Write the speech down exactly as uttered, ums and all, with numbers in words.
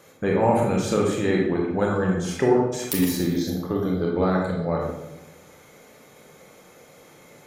They often associate with wintering stork species, including the black and white.